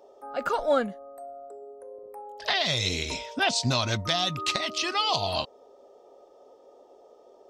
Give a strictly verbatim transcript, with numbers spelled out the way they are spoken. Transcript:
I caught one. Hey, that's not a bad catch at all.